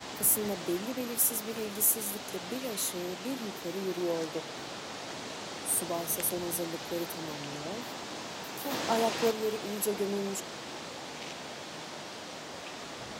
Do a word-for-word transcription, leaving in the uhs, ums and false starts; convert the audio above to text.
Kafasında belli belirsiz bir ilgisizlikle bir aşağı bir yukarı yürüyordu. Subay ise son hazırlıkları tamamlıyor. Ayakları yere iyice gömülmüş